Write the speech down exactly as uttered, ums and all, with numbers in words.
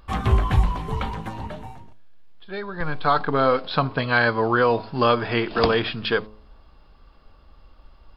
Today we're going to talk about something I have a real love-hate relationship